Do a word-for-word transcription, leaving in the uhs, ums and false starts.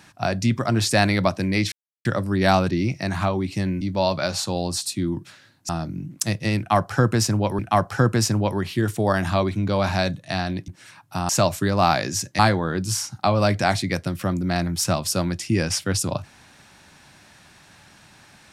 a deeper understanding about the nature of reality and how we can evolve as souls to um, in our purpose and what we're our purpose and what we're here for, and how we can go ahead and uh, self-realize. In my words, I would like to actually get them from the man himself. So Matthias, first of all.